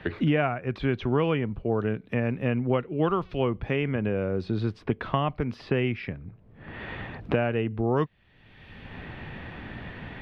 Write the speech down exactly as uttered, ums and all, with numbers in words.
Yeah, it's it's really important. And and what order flow payment is is it's the compensation that a broker